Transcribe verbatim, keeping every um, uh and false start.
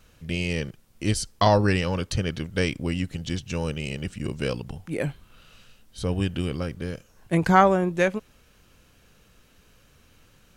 then it's already on a tentative date where you can just join in if you're available. Yeah. So we'll do it like that. And Colin definitely.